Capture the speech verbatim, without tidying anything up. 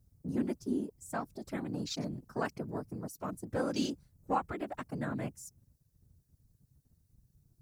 unity, self-determination, collective working responsibility, cooperative economics,